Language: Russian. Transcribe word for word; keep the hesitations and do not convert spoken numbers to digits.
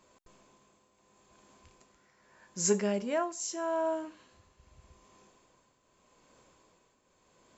загорелся